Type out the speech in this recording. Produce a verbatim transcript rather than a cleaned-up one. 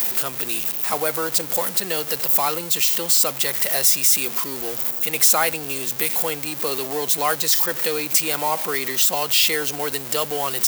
company. However, it's important to note that the filings are still subject to S E C approval. In exciting news, Bitcoin Depot, the world's largest crypto A T M operator, saw its shares more than double on its